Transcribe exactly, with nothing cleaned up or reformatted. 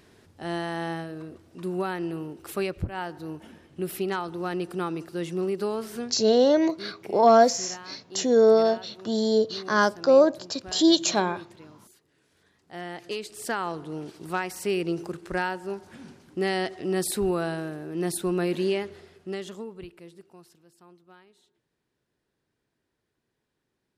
uh, do ano que foi apurado no final do ano económico dois mil e doze. Jim was to be a good teacher. Este saldo vai ser incorporado na, na, sua, na sua maioria nas rúbricas de conservação de bens.